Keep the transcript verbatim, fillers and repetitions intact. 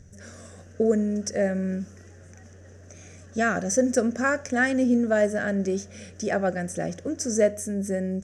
Und ähm, ja, das sind so ein paar kleine Hinweise an dich, die aber ganz leicht umzusetzen sind.